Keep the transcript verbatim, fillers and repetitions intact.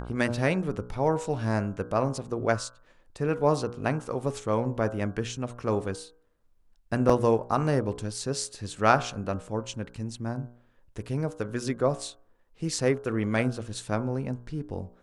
He maintained with a powerful hand the balance of the West till it was at length overthrown by the ambition of Clovis, and although unable to assist his rash and unfortunate kinsman, the king of the Visigoths, he saved the remains of his family and people